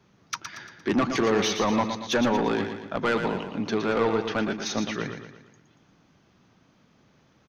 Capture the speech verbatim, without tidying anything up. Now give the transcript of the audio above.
Binoculars were not generally available until the early twentieth century.